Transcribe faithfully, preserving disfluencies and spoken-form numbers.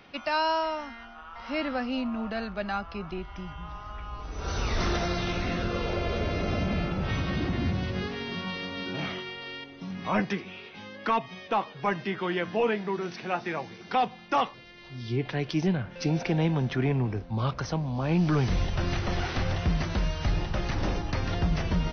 बेटा फिर वही नूडल बना के देती हूँ। आंटी, कब तक बंटी को ये बोरिंग नूडल्स खिलाती रहोगी? कब तक? ये ट्राई कीजिए ना, चिंग्स के नए मंचूरियन नूडल, माँ कसम माइंड ब्लोइंग है।